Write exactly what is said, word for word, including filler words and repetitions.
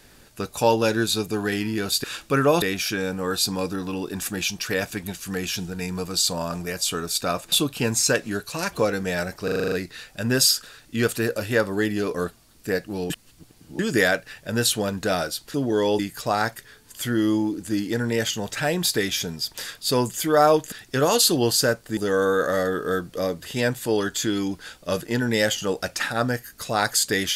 the call letters of the radio station, but it also station or some other little information, traffic information, the name of a song, that sort of stuff. Also can set your clock automatically, and this you have to have a radio or that will do that, and this one does. The world, the clock through the international time stations. So throughout, it also will set the, there are, are, are a handful or two of international atomic clock stations